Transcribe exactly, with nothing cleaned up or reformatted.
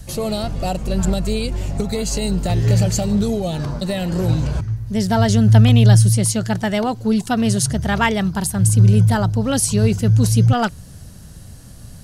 Sona per transmetre el que ells senten, que se'ls enduen, no tenen rumb. Des de l'Ajuntament i l'Associació Cardedeu Acull fa mesos que treballen per sensibilitzar la població i fer possible la